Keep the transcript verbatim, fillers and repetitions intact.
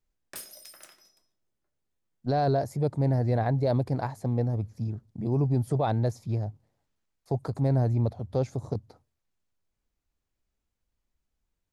لا لا، سيبك منها دي، انا عندي اماكن احسن منها بكتير، بيقولوا بينصبوا على الناس فيها. فكك منها دي، ما تحطهاش في الخطة.